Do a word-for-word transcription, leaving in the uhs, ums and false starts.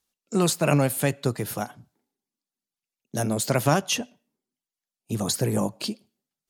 lo strano effetto che fa. La nostra faccia, i vostri occhi,